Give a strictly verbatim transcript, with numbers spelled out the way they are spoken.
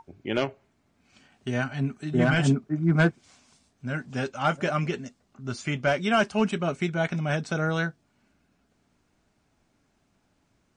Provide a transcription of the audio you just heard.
you know? Yeah, and you yeah, mentioned and you mentioned there, that I've got, I'm getting this feedback. You know, I told you about feedback into my headset earlier.